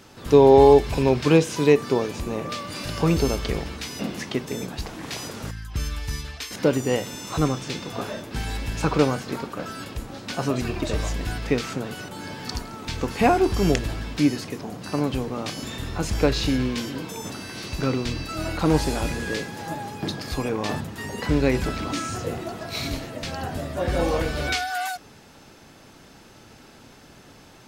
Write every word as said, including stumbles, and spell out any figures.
とこのブレスレットはですね、ポイントだけをつけてみました。ふたりで花祭りとか桜祭りとか遊びに行きたいですね、手をつないで。とペアルックもいいですけど、彼女が恥ずかしがる可能性があるので、ちょっとそれは考えておきます。